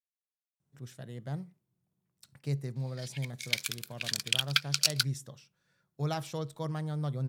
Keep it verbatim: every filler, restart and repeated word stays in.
felében. Két év múlva lesz német szövetségi parlamenti választás. Egy biztos. Olaf Scholz kormányon nagyon